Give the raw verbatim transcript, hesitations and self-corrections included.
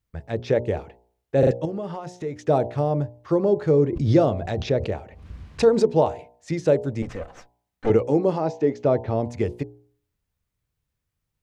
at checkout. That's omaha steaks dot com, promo code YUM at checkout. Terms apply. See site for details. Go to omaha steaks dot com to get